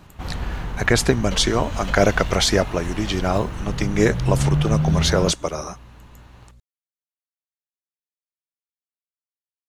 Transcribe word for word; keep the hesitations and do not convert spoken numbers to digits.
Aquesta invenció, encara que apreciable i original, no tingué la fortuna comercial esperada.